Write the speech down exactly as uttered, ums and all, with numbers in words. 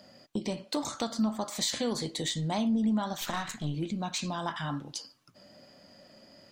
Ik denk toch dat er nog wat verschil zit tussen mijn minimale vraag en jullie maximale aanbod.